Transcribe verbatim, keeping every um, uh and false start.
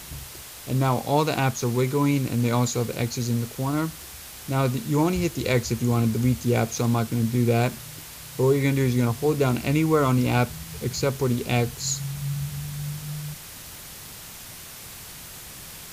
And now all the apps are wiggling, and they also have X's in the corner. Now the, you only hit the X if you want to delete the app, so I'm not going to do that. But what you're going to do is you're going to hold down anywhere on the app except for the X.